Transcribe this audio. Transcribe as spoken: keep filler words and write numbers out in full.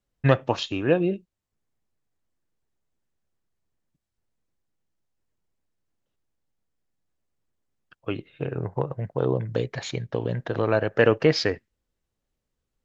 No es posible, bien. Oye, un juego, un juego en beta, ciento veinte dólares. ¿Pero qué es esto?